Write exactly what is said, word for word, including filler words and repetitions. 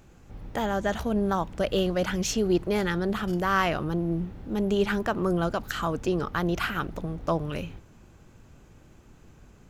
แต่เราจะทนหลอกตัวเองไปทั้งชีวิตเนี่ยนะมันทำได้เหรอมันมันดีทั้งกับมึงแล้วกับเขาจริงเหรออันนี้ถามตรงๆเลย